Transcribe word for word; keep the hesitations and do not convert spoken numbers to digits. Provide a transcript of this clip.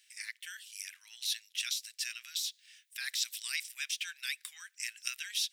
Actor, he had roles in Just the Ten of Us, Facts of Life, Webster, Night Court, and others.